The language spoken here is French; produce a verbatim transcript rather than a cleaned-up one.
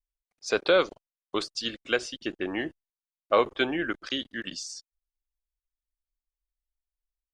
Cette œuvre, au style classique et ténu, a obtenu le prix Ulysse.